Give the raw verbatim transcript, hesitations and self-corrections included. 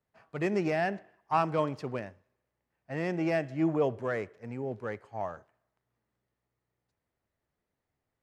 But in the end, I'm going to win. And in the end, you will break, and you will break hard.